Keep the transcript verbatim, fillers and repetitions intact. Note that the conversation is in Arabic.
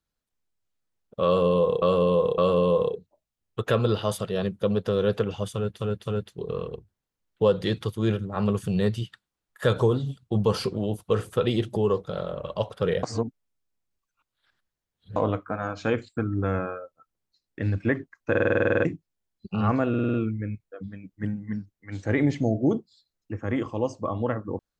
آه آه آه بكم اللي حصل، يعني بكم التغييرات اللي حصلت حصلت حصلت و- وقد ايه التطوير اللي عمله في النادي ككل، وبرش وفي فريق الكورة كأكتر يعني. بس اقول لك انا شايف ال- ان فليك آه، مم. عمل من من من من من فريق مش موجود لفريق خلاص بقى مرعب